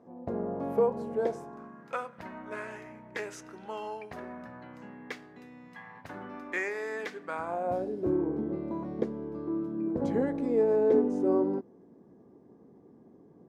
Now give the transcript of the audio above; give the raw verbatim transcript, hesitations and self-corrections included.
Folks dressed up like Eskimos. Everybody knows turkey and some